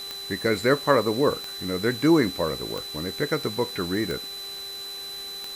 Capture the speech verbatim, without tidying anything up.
because they're part of the work. You know, they're doing part of the work. When they pick up the book to read it,